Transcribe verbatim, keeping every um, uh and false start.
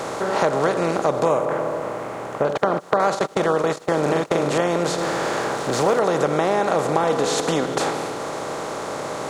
had written a book. That term prosecutor, at least here in the New King James, is literally the man of my dispute.